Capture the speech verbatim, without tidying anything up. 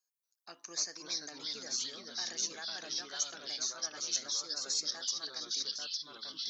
El procediment de liquidació es regirà per allò que estableix la legislació de societats mercantils.